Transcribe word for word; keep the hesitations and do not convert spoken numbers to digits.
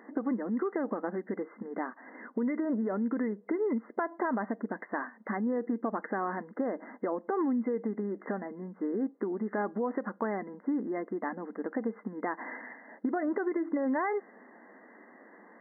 부분 연구 결과가 발표됐습니다. 오늘은 이 연구를 이끈 시바타 마사키 박사, 다니엘 피퍼 박사와 함께 어떤 문제들이 드러났는지 또 우리가 무엇을 바꿔야 하는지 이야기 나눠보도록 하겠습니다. 이번 인터뷰를 진행한